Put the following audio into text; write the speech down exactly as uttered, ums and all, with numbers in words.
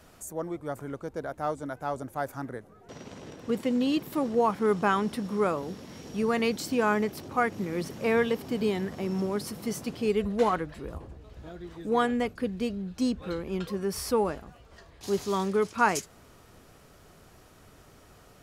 So one week we have relocated one thousand, one thousand five hundred. With the need for water bound to grow, U N H C R and its partners airlifted in a more sophisticated water drill, one that could dig deeper into the soil with longer pipe